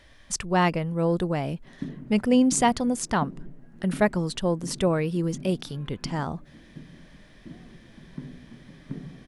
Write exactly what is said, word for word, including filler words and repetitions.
The wagon rolled away. McLean sat on the stump, and Freckles told the story he was aching to tell.